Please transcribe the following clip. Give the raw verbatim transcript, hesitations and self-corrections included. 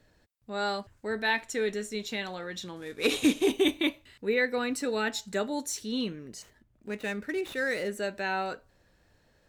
Well, we're back to a Disney Channel original movie. We are going to watch Double Teamed, which I'm pretty sure is about